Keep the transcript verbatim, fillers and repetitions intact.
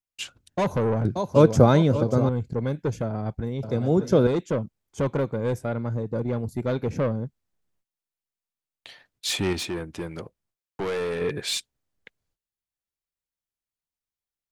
Ojo igual, Ojo ocho igual, años ocho tocando un instrumento, ya aprendiste mucho. De hecho, yo creo que debes saber más de teoría musical que yo, ¿eh? Sí, sí, entiendo. Pues